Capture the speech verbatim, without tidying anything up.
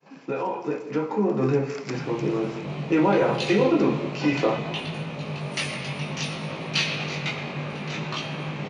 Like, oh, like, Jocko don't have this kind of famous. Hey, why ah? Hey, what happened to Keith ah?